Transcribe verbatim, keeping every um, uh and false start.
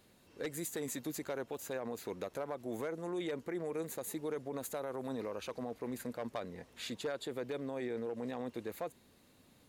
Există instituții care pot să ia măsuri, dar treaba guvernului e în primul rând să asigure bunăstarea românilor, așa cum au promis în campanie. Și ceea ce vedem noi în România în momentul de față,